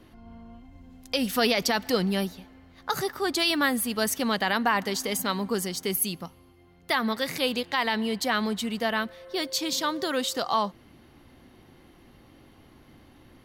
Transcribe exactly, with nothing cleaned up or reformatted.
ای وای عجب دنیاییه. آخه کجای من زیباست که مادرم برداشته اسممو گذاشته زیبا؟ دماغ خیلی قلمی و جمع و جوری دارم یا چشام درشت و آه؟